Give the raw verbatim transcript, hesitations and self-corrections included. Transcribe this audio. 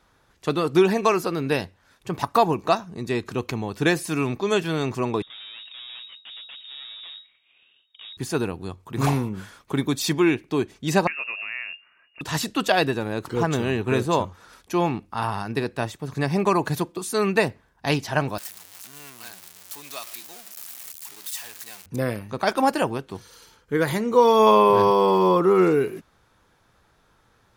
저도 늘 행거를 썼는데 좀 바꿔볼까? 이제 그렇게 뭐 드레스룸 꾸며주는 그런 거 비싸더라고요. 그리고 음. 그리고 집을 또 이사가 다시 또 짜야 되잖아요. 그 그렇죠. 판을. 그래서 그렇죠. 좀 아, 안 되겠다 싶어서 그냥 행거로 계속 또 쓰는데 아이 잘한 것 같아요. 음, 네. 돈도 아끼고 그리고 또 잘 그냥 네. 그러니까 깔끔하더라고요 또. 그러니까 행거를 네.